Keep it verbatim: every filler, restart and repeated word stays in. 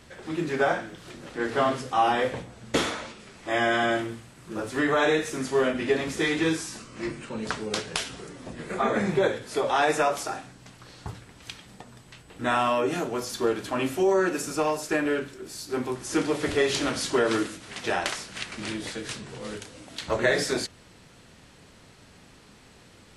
We can do that. Here comes I. And let's rewrite it since we're in beginning stages. twenty-four. All right, good. So I is outside. Now, yeah, what's square root of twenty-four? This is all standard simpl simplification of square root jazz. You use six and four. Okay, so